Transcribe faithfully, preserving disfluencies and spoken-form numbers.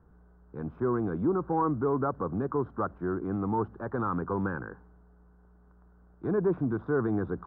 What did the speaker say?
ensuring a uniform buildup of nickel structure in the most economical manner. In addition to serving as a